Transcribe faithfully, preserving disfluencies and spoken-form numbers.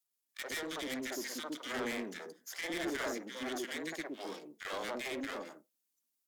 Fatti esperienza sia sotto la mente, scrivi le frasi più velocemente che puoi, provati e prova.